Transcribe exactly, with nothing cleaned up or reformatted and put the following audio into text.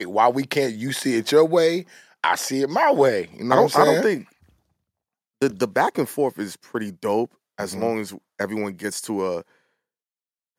why we can't you see it your way, I see it my way. You know I what I'm saying? I don't think the the back and forth is pretty dope as mm-hmm. long as everyone gets to a